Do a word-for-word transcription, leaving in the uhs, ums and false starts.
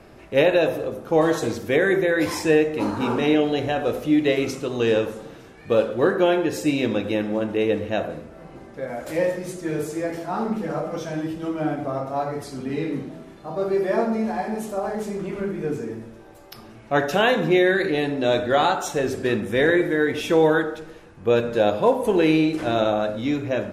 Ed, of, of course, is very, very sick, and he may only have a few days to live, but we're going to see him again one day in heaven. Der Ed ist ja sehr krank, er hat wahrscheinlich nur mehr ein paar Tage zu leben, aber wir werden ihn eines Tages im Himmel wiedersehen. Our time here in uh, Graz has been very, very short, but uh, hopefully uh, you have